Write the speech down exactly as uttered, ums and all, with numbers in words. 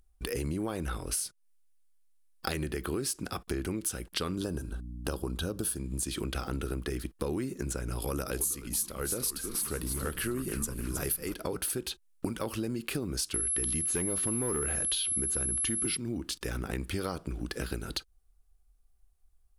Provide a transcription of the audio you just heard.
Amy Winehouse. Eine der größten Abbildungen zeigt John Lennon. Darunter befinden sich unter anderem David Bowie in seiner Rolle als Ziggy Stardust, Freddie Mercury in seinem Live-Aid-Outfit und auch Lemmy Kilmister, der Leadsänger von Motorhead, mit seinem typischen Hut, der an einen Piratenhut erinnert.